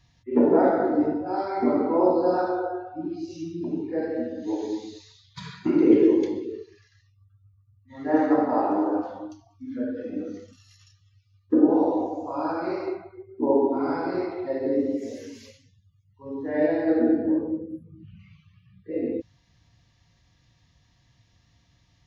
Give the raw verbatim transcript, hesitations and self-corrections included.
e fa presentare qualcosa di significativo. Ripeto, non è una parola il Vangelo, può fare, formare delle differenze. Con te è capito? Bene.